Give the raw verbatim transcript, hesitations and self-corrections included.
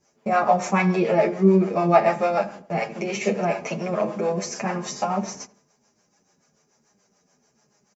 yeah, or find it like rude or whatever, like they should like take note of those kind of stuffs.